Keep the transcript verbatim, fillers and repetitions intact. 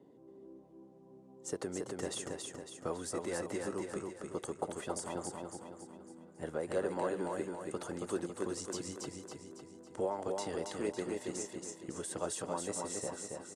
Cette méditation va vous aider à développer votre confiance en vous. Elle va également élever votre niveau de positivité. Pour en retirer tous les bénéfices, il vous sera sûrement nécessaire